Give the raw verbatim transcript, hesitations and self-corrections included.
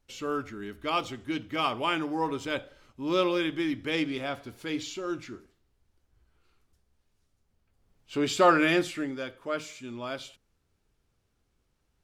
surgery. If God's a good God, why in the world does that little itty bitty baby have to face surgery? So he started answering that question last